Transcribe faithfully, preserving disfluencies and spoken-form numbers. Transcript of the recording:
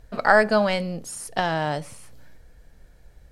Argoin uh,